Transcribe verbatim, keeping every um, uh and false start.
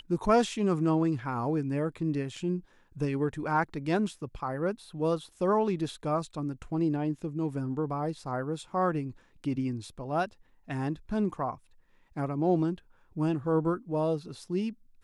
The question of knowing how, in their condition, they were to act against the pirates was thoroughly discussed on the twenty-ninth of November by Cyrus Harding, Gideon Spilett, and Pencroft. At a moment when Herbert was asleep,